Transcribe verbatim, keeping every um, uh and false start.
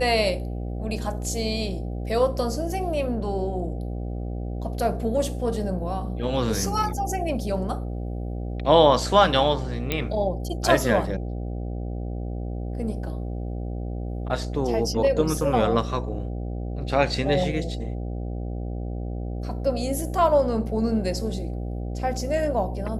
그때 우리 같이 배웠던 선생님도 갑자기 보고 싶어지는 거야. 영어 선생님. 수환 선생님 기억나? 어, 수환 영어 선생님. 어, 티처 알지, 수환. 알지. 그니까. 아직도 잘 지내고 먹으면 좀 있어. 연락하고. 잘 지내시겠지. 어, 가끔 인스타로는 보는데 소식 잘 지내는 것 같긴 하다.